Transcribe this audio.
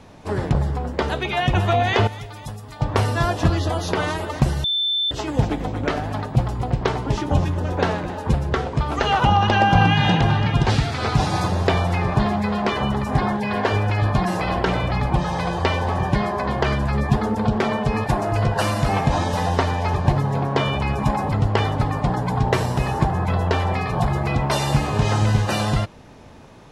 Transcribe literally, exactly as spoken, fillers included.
That began to fade. Now Julie's on smack. She won't be coming back. She won't be coming back for the holiday.